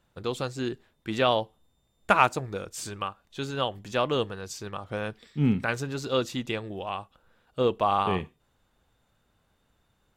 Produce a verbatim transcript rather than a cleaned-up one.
都算是比较大众的尺码，就是那种比较热门的尺码，可能男生就是 二七点五 啊、二八啊。对。